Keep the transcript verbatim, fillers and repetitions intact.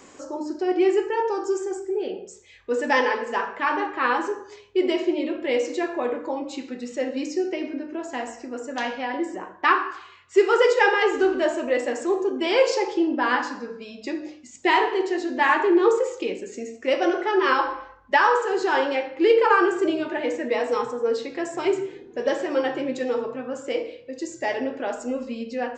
consultorias e para todos os seus clientes. Você vai analisar cada caso e definir o preço de acordo com o tipo de serviço e o tempo do processo que você vai realizar, tá? Se você tiver mais dúvidas sobre esse assunto, deixa aqui embaixo do vídeo. Espero ter te ajudado e não se esqueça, se inscreva no canal, dá o seu joinha, clica lá no sininho para receber as nossas notificações. Toda semana tem vídeo novo para você. Eu te espero no próximo vídeo.